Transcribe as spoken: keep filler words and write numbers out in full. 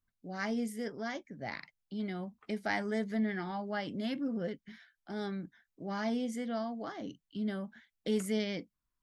Why is it like that? You know, if I live in an all-white neighborhood, um, why is it all white? You know, is it